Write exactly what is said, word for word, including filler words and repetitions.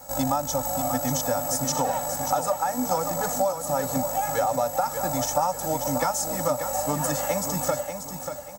Die Mannschaft mit dem stärksten Sturm. Also eindeutige Vorzeichen. Wer aber dachte, die schwarz-roten Gastgeber würden sich ängstlich verängstlich verängstlich